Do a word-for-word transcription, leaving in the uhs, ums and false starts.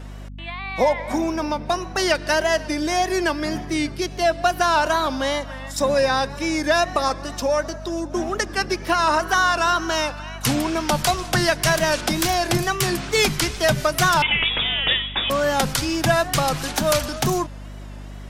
हो खून में पंपिया करे दिलेरी न मिलती किते बाजारा में, सोया की रे बात छोड़ तू ढूंढ के दिखा हजारा में। खून में पंपिया करे दिलेरी न मिलती किते बाजार, सोया की रे बात छोड़ तू